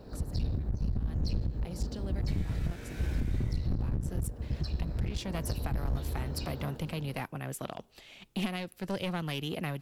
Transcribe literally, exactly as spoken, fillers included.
I used to deliver comic books in boxes. I'm pretty sure that's a federal offense, but I don't think I knew that when I was little. And I for the Avon lady, and I would